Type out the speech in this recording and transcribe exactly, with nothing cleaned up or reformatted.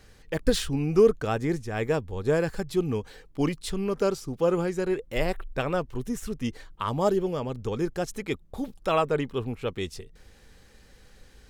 একটা সুন্দর কাজের জায়গা বজায় রাখার জন্য পরিচ্ছন্নতার সুপারভাইজারের একটানা প্রতিশ্রুতি আমার এবং আমার দলের কাছ থেকে খুব তাড়াতাড়ি প্রশংসা পেয়েছে।